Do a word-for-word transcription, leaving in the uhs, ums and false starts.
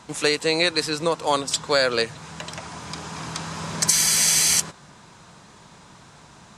inflating it. This is not on squarely.